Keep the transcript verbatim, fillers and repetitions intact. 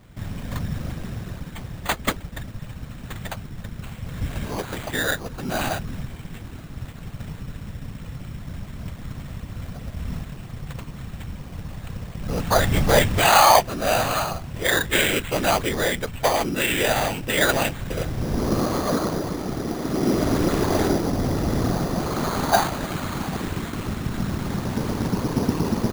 We'll secure it with the nut. The braking brake valve and the air gauge will now be ready to plumb the, um, the airline system.